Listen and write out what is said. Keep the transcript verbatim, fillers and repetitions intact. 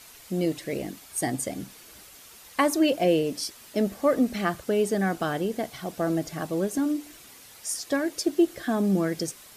nutrient sensing. As we age, important pathways in our body that help our metabolism start to become more dis-